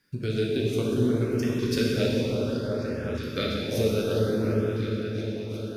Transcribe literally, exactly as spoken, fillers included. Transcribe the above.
von fünfundfünfzig Prozent hat.